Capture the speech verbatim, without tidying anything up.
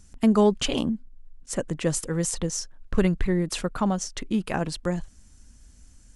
"And gold chain," said the just Aristides, putting periods for commas to eke out his breath.